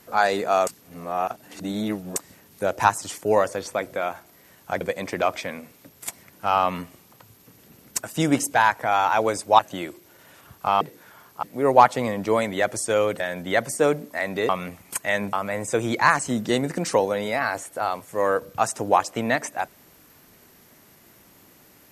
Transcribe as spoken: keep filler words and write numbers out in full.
I uh, uh, the the passage for us. I just like to uh, give an introduction. Um, a few weeks back, uh, I was with you. Um, we were watching and enjoying the episode, and the episode ended. Um, and um, and so he asked. He gave me the controller, and he asked um, for us to watch the next episode.